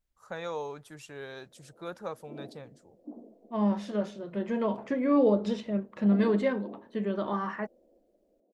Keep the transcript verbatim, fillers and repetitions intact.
很有就是就是哥特风的建筑。哦，是的，是的，对，就那种，就因为我之前可能没有见过吧，就觉得哇，还